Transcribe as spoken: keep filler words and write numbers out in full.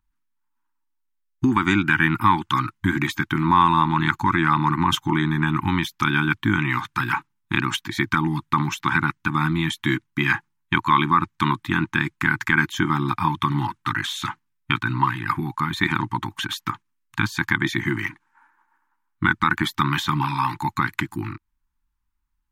Uwe Wilderin auton yhdistetyn maalaamon ja korjaamon maskuliininen omistaja ja työnjohtaja edusti sitä luottamusta herättävää miestyyppiä, joka oli varttunut jänteikkäät kädet syvällä auton moottorissa, joten Maija huokaisi helpotuksesta. Tässä kävisi hyvin. Me tarkistamme samalla, onko kaikki kun.